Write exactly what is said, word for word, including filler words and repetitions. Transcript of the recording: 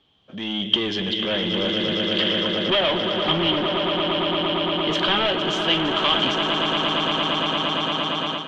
The gears in his brain. Well, I mean, it's kind of like this thing McCartney said.